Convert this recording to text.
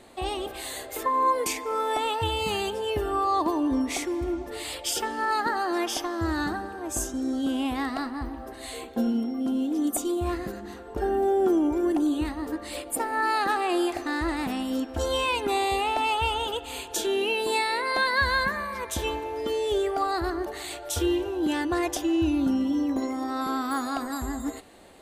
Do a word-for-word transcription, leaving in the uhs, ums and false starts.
风吹榕树沙沙响，渔家姑娘在海边哎，织呀织渔网，织呀嘛织渔网。